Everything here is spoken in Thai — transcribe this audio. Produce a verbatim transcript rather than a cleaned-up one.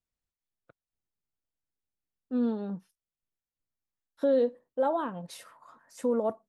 อืมคือระหว่างชูชูรส